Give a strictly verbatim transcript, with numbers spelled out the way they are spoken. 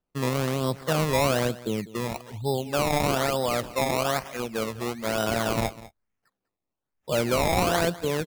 فلا تطعهما وصاحبهما ولا